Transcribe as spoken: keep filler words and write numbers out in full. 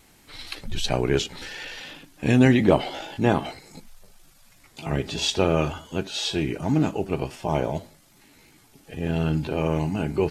Just how it is. And there you go. Now, all right, just uh, let's see. I'm going to open up a file, and uh, I'm going to go